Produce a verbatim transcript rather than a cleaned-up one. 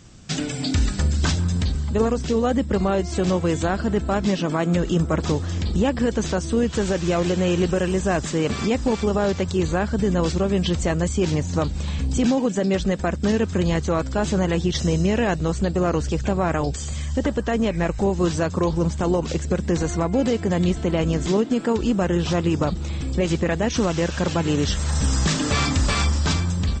Беларускія ўлады прымаюць все новыя захады па абмежаванню імпарту. Як гэта стасуецца з аб'яўленай лібералізацыі? Як паўплываюць такія захады на ўзровень жыцця насельніцтва? Ці могуць замежныя партнеры прыняць у адказ аналагічныя меры адносна беларускіх тавараў? Гэта пытанне абмяркоўваюць за круглым сталом экспертыза свабоды эканамісты Леонид Злотнікаў і Барыс Жаліба. Вядзе перадачу Валер Карбалевіч.